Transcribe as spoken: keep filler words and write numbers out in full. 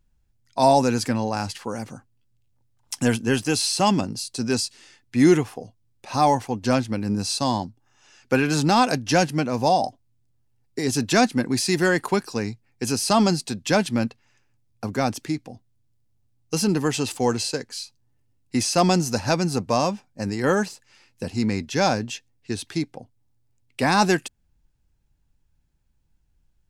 all that is going to last forever. There's, there's this summons to this beautiful, powerful judgment in this psalm, but it is not a judgment of all. It's a judgment, we see very quickly, it's a summons to judgment of God's people. Listen to verses four to six. He summons the heavens above and the earth that he may judge his people. Gather